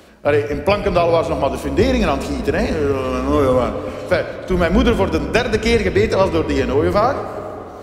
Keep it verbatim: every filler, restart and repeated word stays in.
Allee, in Plankendal waren ze nog maar de funderingen aan het gieten. Hè. Enfin, toen mijn moeder voor de derde keer gebeten was door die ooievaar,